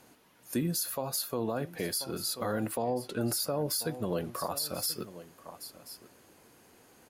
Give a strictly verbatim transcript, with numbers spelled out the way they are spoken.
These phospholipases are involved in cell signaling processes.